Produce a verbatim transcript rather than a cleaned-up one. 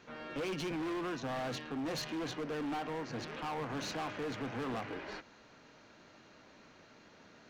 Aging rulers are as promiscuous with their metals as power herself is with her lovers.